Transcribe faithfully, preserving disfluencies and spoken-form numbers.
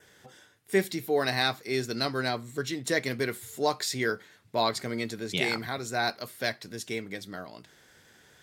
fifty-four and a half is the number. Now, Virginia Tech in a bit of flux here, Boggs, coming into this yeah. game. How does that affect this game against Maryland?